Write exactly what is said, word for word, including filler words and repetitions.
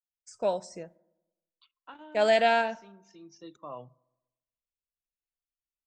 Escócia. Ela Ah, era sim, sim, sei qual.